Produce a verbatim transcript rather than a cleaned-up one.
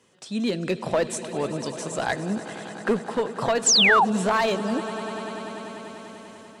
Reptilien gekreuzt wurden sozusagen, gekreuzt wurden seien.